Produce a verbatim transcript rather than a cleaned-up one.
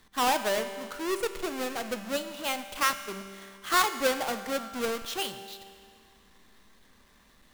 However, the crew's opinion of the green hand captain had been a good deal changed.